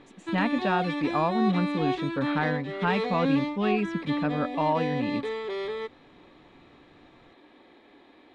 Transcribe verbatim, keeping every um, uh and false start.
Snagajob is the all-in-one solution for hiring high-quality employees who can cover all your needs.